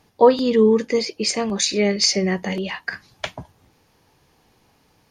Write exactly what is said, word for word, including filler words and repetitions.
Ohi hiru urtez izango ziren senatariak.